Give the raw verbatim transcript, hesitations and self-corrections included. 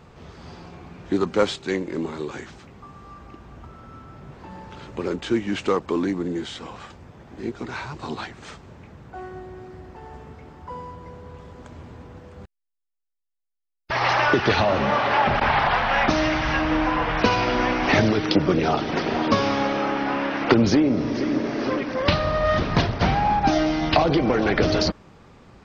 You're the best thing in my life. But until you start believing in yourself, you ain't gonna have a life. इत्तेहाद हिम्मत की बुनियाद, तंजीम आगे बढ़ने का जज्बा।